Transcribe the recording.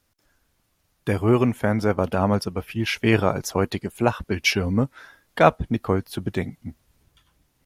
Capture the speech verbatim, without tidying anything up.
Der Röhrenfernseher war damals aber viel schwerer als heutige Flachbildschirme, gab Nicole zu bedenken.